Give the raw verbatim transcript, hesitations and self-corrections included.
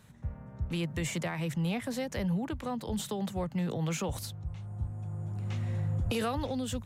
Wie het busje daar heeft neergezet en hoe de brand ontstond wordt nu onderzocht. Iran onderzoekt